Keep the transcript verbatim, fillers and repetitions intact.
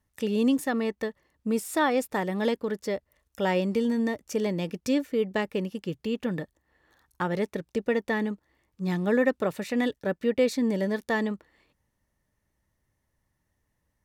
Cleaning സമയത്ത് miss ആയ സ്ഥലങ്ങളെക്കുറിച്ച് ക്ലയൻറിൽ നിന്ന് ചില നെഗറ്റീവ് ഫീഡ്ബാക്ക് എനിക്ക് കിട്ടിയിട്ടുണ്ട്. അവരെ തൃപ്തിപ്പെടുത്താനും ഞങ്ങളുടെ പ്രൊഫഷണൽ റെപ്യൂട്ടേഷൻ നിലനിർത്താനും